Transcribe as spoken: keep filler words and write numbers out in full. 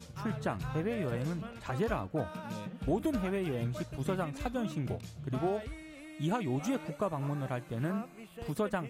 출장, 해외여행은 자제를 하고 네. 모든 해외여행 시 부서장 사전 신고 그리고 이하 요주의 국가 방문을 할 때는 부서장